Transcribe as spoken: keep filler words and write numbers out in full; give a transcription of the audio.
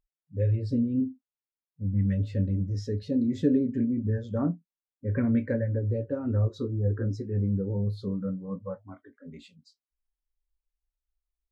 The reasoning will be mentioned in this section. Usually it will be based on economic calendar data, and also we are considering the oversold and overbought market conditions.